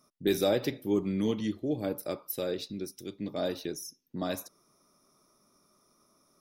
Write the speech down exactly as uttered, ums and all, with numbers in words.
Beseitigt wurden nur die Hoheitsabzeichen des Dritten Reiches, meist